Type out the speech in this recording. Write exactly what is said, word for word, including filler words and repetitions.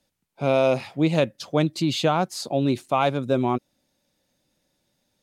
Uh, we had twenty shots, only five of them on